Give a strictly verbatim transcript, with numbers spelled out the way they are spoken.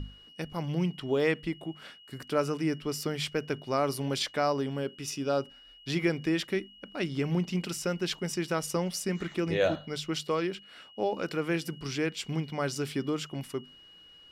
é pá, muito épico, que, que traz ali atuações espetaculares, uma escala e uma epicidade gigantesca, epá, e é muito interessante as sequências de ação sempre que ele yeah. incute nas suas histórias, ou através de projetos muito mais desafiadores, como foi